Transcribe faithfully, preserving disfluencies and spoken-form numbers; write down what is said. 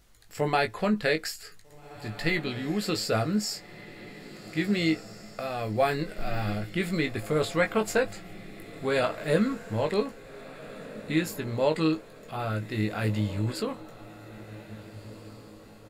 For my context, the table user sums, give me uh, one, uh, give me the first record set where M model is the model, uh, the I D user,